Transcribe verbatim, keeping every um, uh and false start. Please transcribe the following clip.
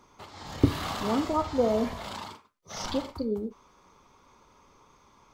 One block there. Skip three.